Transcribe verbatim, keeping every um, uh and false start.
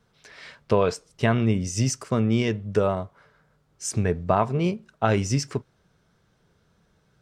Тоест, тя не изисква ние да сме бавни, а изисква